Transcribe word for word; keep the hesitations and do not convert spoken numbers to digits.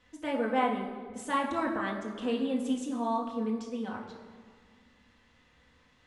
As they were ready, the side door banged and Katie and Cece Hall came into the yard.